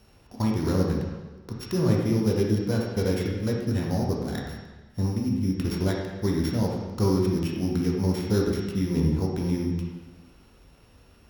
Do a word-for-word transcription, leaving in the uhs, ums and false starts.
quite irrelevant, but still I feel that it is best that I should let you have all the facts, and leave you to select for yourself those which will be of most service to you in helping you